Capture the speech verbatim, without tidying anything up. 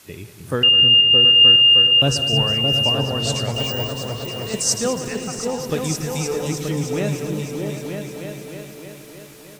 For, for, for, for less boring, far more structured. It's still difficult, but you feel like you win.